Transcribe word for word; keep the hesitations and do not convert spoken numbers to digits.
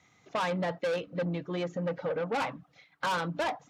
find that they the nucleus and the coda rhyme. Um, but